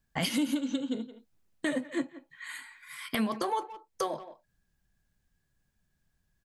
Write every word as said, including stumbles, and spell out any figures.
はい。え、もともと、